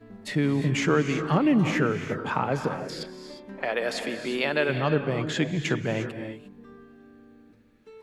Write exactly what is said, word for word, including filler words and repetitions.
to insure the uninsured deposits at S V B and at another bank, Signature Bank.